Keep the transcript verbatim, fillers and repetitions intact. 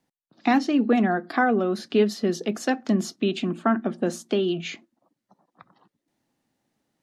As a winner, Carlos gives his acceptance speech in front of the stage.